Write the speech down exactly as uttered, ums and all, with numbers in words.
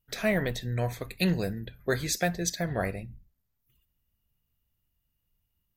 retirement in Norfolk, England, where he spent his time writing.